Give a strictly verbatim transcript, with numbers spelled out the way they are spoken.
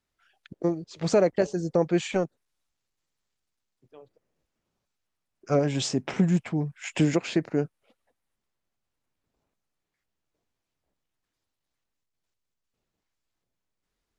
Donc, c'est pour ça la classe, elles étaient un peu chiantes. Euh, je sais plus du tout. Je te jure, je sais plus.